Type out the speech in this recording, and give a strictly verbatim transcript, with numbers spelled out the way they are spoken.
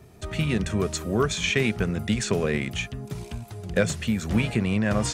S P into its worst shape in the diesel age. S P's weakening and